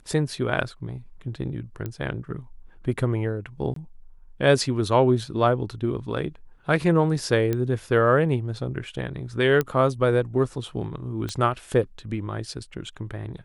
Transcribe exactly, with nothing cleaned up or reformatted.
Since you ask me, continued Prince Andrew, becoming irritable, as he was always liable to do of late, I can only say that if there are any misunderstandings, they are caused by that worthless woman who is not fit to be my sister's companion.